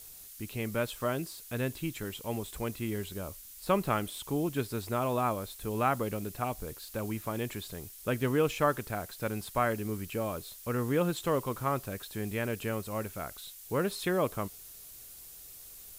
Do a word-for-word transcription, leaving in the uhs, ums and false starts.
became best friends, and then teachers almost twenty years ago. Sometimes school just does not allow us to elaborate on the topics that we find interesting, like the real shark attacks that inspired the movie Jaws, or the real historical context to Indiana Jones artifacts. We're the serial company